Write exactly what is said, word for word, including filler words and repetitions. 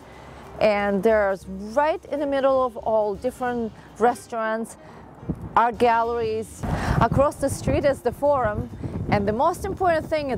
And there's right in the middle of all different restaurants, art galleries. Across the street is the Forum, and the most important thing